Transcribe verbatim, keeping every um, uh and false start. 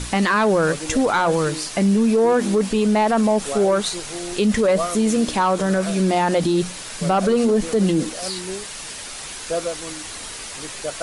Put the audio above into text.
an hour, two hours, and New York would be metamorphosed into a seething cauldron of humanity, bubbling with the news.